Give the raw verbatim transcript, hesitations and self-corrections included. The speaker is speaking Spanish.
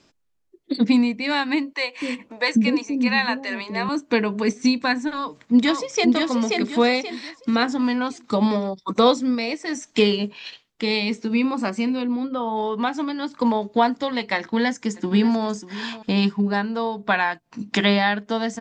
Definitivamente, Sí, ves que ves ni que ni siquiera la siquiera la terminamos. terminamos, pero pues sí pasó. Yo sí siento Yo sí como que siento, yo sí fue siento, yo sí más o siento. menos como dos meses que, que estuvimos haciendo el mundo, más o menos como cuánto le calculas que estuvimos eh, jugando para crear toda esa